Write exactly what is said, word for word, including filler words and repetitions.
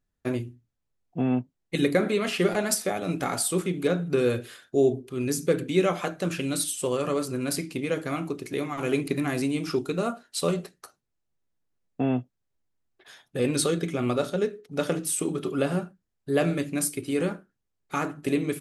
يعني امم. اللي كان بيمشي بقى ناس فعلا تعسفي بجد، آه، وبنسبة كبيرة، وحتى مش الناس الصغيرة بس، ده الناس الكبيرة كمان كنت تلاقيهم على لينكدين عايزين يمشوا كده سايتك. امم. لأن سايتك لما دخلت دخلت السوق بتقلها، لمت ناس كتيرة، قعدت تلم